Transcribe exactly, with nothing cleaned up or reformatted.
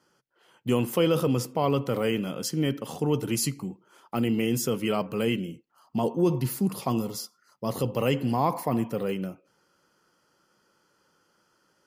Die onveilige munisipale terreine is nie net 'n groot risiko aan die mense wie daar bly nie, maar ook die voetgangers wat gebruik maak van die terreine.